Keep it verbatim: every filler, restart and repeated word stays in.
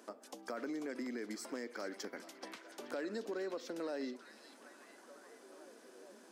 കടലിനടിയിലെ വിസ്മയ കാഴ്ചകൾ. കഴിഞ്ഞ കുറേ വർഷങ്ങളായി